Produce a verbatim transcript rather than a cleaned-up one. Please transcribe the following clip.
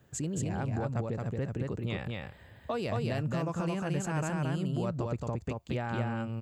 sini ya, ya buat update-update berikutnya. berikutnya. Oh ya, oh ya dan, dan kalau kalian ada saran nih buat topik-topik yang